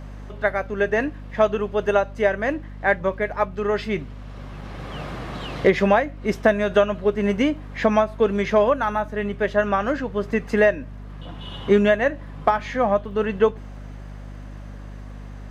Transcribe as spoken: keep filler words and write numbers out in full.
টাকা তুলে দেন সদর উপজেলার চেয়ারম্যান অ্যাডভোকেট আব্দুর রশিদ। এই সময় স্থানীয় জনপ্রতিনিধি, সমাজকর্মী সহ নানা শ্রেণী পেশার মানুষ উপস্থিত ছিলেন। ইউনিয়নের পাঁচশো হতদরিদ্র